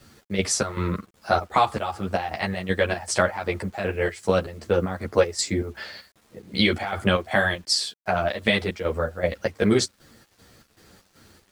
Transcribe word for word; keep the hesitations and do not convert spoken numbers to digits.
make some uh, profit off of that, and then you're going to start having competitors flood into the marketplace who you have no apparent uh, advantage over, right? Like the Moose